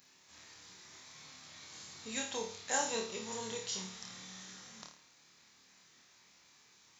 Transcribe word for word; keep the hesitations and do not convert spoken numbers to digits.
ютуб элвин и бурундуки